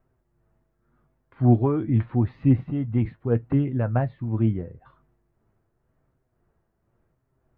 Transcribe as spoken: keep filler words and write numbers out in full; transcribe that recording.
Pour eux, il faut cesser d'exploiter la masse ouvrière.